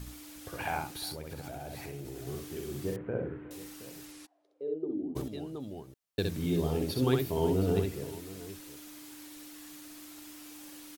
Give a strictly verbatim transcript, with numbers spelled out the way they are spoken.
Perhaps, like a bad hangover, it would get better. In the morning, in the morning, I'd beeline to my phone and I go,